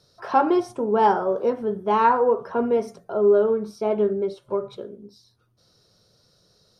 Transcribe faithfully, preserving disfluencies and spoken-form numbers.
comest well, if thou comest alone, said misfortunes.